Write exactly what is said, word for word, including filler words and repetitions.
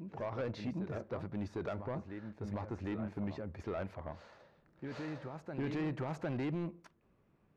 Sprache entschieden. Das, dafür bin ich sehr dankbar. Das, Leben das macht das Leben für mich ein bisschen einfacher. Lieber Jenny, du hast dein Leben, du hast dein Leben